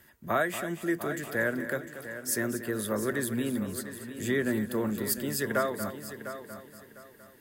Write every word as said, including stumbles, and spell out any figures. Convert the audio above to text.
Baixa amplitude térmica, sendo que os valores mínimos giram em torno dos quinze graus.